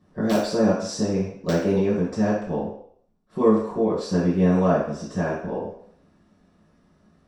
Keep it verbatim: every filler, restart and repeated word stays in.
Perhaps I ought to say, like any other tadpole, for of course I began life as a tadpole.